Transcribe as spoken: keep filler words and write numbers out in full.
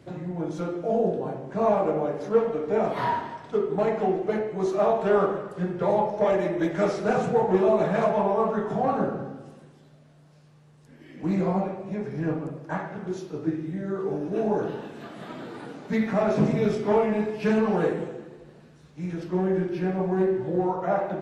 you and said, oh my God, am I thrilled to death that Michael Vick was out there in dogfighting, because that's what we ought to have on every corner. We ought to give him an Activist of the Year award, because he is going to generate, he is going to generate more activists.